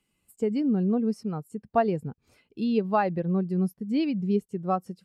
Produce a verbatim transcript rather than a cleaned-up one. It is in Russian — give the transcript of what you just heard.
один ноль ноль восемнадцать. Это полезно. И Viber ноль девяносто девять двести двадцать